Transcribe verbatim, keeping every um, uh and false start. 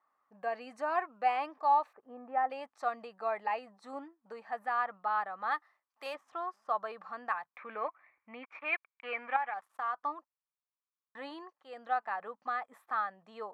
The reserve bank of इन्डियाले चण्डीगढलाई जुन दुई हजार बाह्रमा तेस्रो सबैभन्दा ठुलो निक्षेप केन्द्र र सातौँ ऋण केन्द्रका रूपमा स्थान दियो।